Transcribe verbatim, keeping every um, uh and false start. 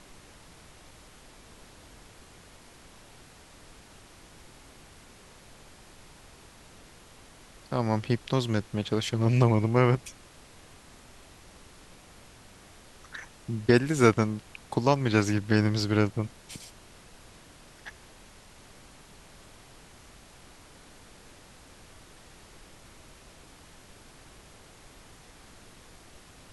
Tamam, hipnoz mu etmeye çalışıyorsun anlamadım, evet. Belli zaten, kullanmayacağız gibi beynimiz birazdan.